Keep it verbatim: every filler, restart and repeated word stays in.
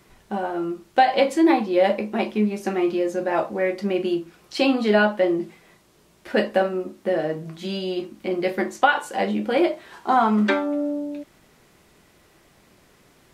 Um, but it's an idea. It might give you some ideas about where to maybe change it up and put them, the G in different spots as you play it. Um,